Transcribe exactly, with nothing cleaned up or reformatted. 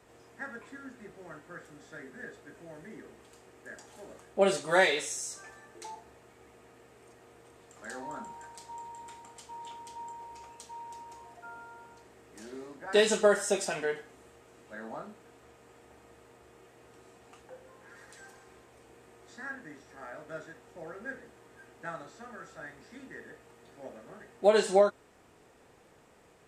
Have a Tuesday-born person say this before meals. They're full of it. What is grace? Player one. You got Days of birth six hundred. Player one. Saturday's child does it for a living. Donna Summer saying she did it for the money. What is work?